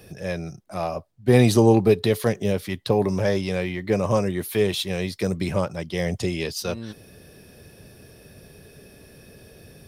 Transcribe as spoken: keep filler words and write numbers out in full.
And uh, Benny's a little bit different. You know, if you told him, hey, you know, you're going to hunt or your fish, you know, he's going to be hunting, I guarantee you. So, mm.